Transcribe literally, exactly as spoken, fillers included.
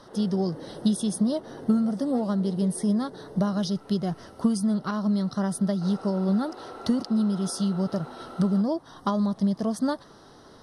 дейді ол. Есесіне өмірдің оған берген сыйына баға жетпейді. Көзінің ағы мен қарасында екі ұлынан төрт немере сүйіп отыр. Бүгін ол Алматы метросына